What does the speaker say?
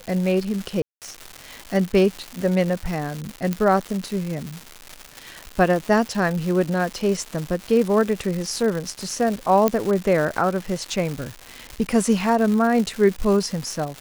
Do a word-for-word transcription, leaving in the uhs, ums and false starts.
and made him cakes, and baked them in a pan, and brought them to him. But at that time he would not taste them, but gave order to his servants to send all that were there out of his chamber, because he had a mind to repose himself.